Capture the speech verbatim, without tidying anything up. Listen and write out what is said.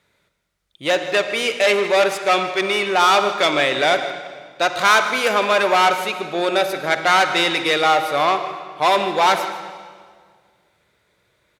यद्यपि एहि वर्ष कंपनी लाभ कमैलक, तथापि हमर वार्षिक बोनस घटा देल गेलासँ हम वास्तव